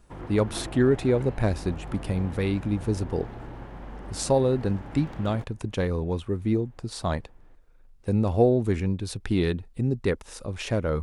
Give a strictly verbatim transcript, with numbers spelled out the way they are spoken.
The obscurity of the passage became vaguely visible. The solid and deep night of the jail was revealed to sight. Then the whole vision disappeared in the depths of shadow.